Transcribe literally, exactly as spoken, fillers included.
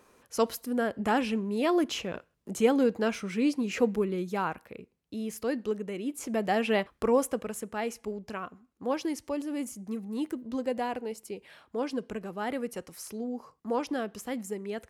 Собственно, даже мелочи делают нашу жизнь еще более яркой. И стоит благодарить себя даже просто просыпаясь по утрам. Можно использовать дневник благодарности, можно проговаривать это вслух, можно писать в заметках